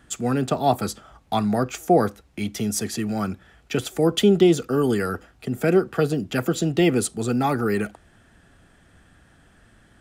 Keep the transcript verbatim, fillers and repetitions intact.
sworn into office on March fourth, eighteen sixty-one. Just fourteen days earlier, Confederate President Jefferson Davis was inaugurated